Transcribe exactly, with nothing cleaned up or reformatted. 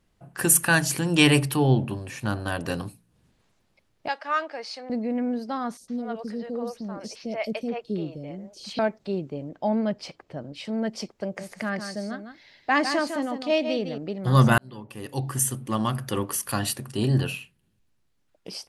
Kıskançlığın gerekli olduğunu düşünenlerdenim. Ya kanka şimdi günümüzde aslında bakacak olursan işte etek giydin, tişört giydin, onunla çıktın, şununla çıktın kıskançlığına. Ben şahsen okey değilim, Ama bilmem. ben de okey. O kısıtlamaktır, o kıskançlık değildir.